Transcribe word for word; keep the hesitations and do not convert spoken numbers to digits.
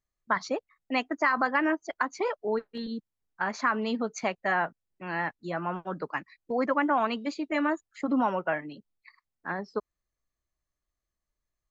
পাশে মানে একটা চা বাগান আছে আছে ওই আহ, সামনেই হচ্ছে একটা আহ, ইয়া মোমোর দোকান। তো ওই দোকানটা অনেক বেশি ফেমাস শুধু মোমোর কারণেই।